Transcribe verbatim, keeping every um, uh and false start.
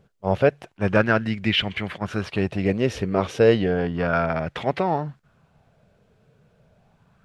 En fait, la dernière Ligue des Champions française qui a été gagnée, c'est Marseille euh, il y a trente ans, hein.